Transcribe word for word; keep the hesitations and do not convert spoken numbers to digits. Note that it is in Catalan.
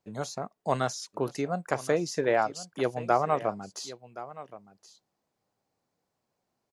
muntanyosa on es cultiven cafè i cereals i abundaven els ramats.